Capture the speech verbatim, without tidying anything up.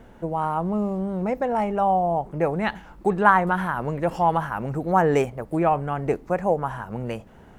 ว้ามึงไม่เป็นไรหรอกเดี๋ยวเนี่ยกูไลน์มาหามึงจะคอมาหามึงทุกวันเลยเดี๋ยวกูยอมนอนดึกเพื่อโทรมาหามึงเลย